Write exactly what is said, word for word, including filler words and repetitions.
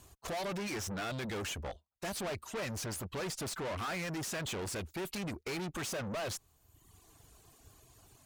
Quality is non-negotiable. That's why Quince is the place to score high-end essentials at fifty to eighty percent less